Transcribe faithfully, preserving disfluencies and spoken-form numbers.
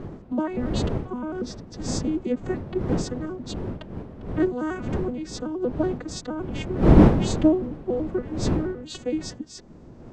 Myers paused to see the effect of this announcement, and laughed when he saw the blank astonishment stole over his hearers' faces.